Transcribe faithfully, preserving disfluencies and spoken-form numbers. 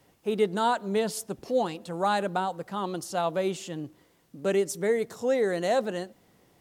He did not miss the point to write about the common salvation, but it's very clear and evident